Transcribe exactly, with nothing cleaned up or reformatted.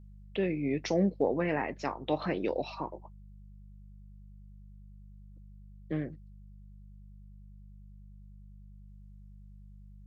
对于中国胃来讲都很友好。嗯。